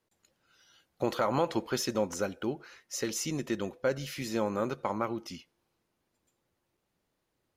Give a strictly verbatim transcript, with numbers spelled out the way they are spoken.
Contrairement aux précédentes Alto, celle-ci n'était donc pas diffusée en Inde par Maruti.